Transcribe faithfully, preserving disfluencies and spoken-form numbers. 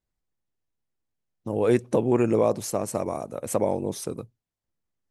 هو ايه الطابور اللي بعده الساعة سبعة ده، سبعة ونص ده؟